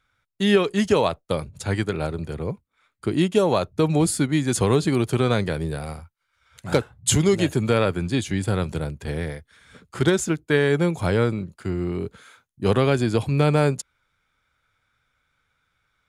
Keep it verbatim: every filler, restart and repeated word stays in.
이어, 이겨왔던 자기들 나름대로 그 이겨왔던 모습이 이제 저런 식으로 드러난 게 아니냐. 그러니까 아, 주눅이 네. 든다라든지 주위 사람들한테 그랬을 때는 과연 그 여러 가지 이제 험난한